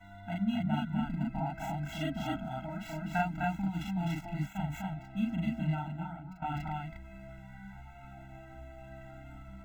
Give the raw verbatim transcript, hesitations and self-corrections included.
I need not run the box on shit shit horse or about that foolish boys consent, even if they're not alive.